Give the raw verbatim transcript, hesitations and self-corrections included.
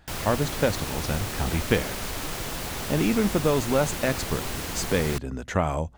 harvest festivals, and county fairs. And even for those less expert with the spade and the trowel,